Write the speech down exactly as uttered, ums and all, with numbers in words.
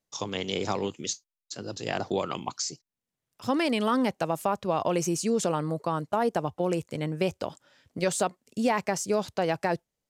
Khomeini ei halunnut missään jäädä huonommaksi. Khomeinin langettava fatwa oli siis Juusolan mukaan taitava poliittinen veto, jossa iäkäs johtaja käytti